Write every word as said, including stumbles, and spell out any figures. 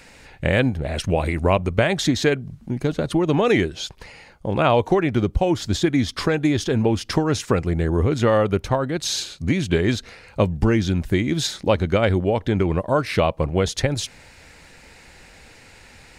And asked why he robbed the banks, he said, because that's where the money is. Well, now, according to the Post, the city's trendiest and most tourist-friendly neighborhoods are the targets, these days, of brazen thieves, like a guy who walked into an art shop on West tenth Street.